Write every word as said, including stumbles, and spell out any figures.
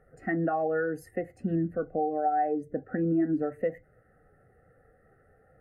ten dollars, fifteen dollars for polarized. The premiums are fifty dollars.